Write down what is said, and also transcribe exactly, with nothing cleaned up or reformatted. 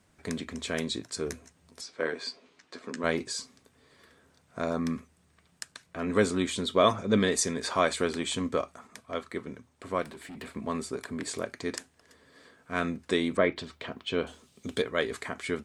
and you can change it to, to various different rates. Um, and resolution as well. At the minute it's in its highest resolution, but I've given provided a few different ones that can be selected. And the rate of capture, the bit rate of capture of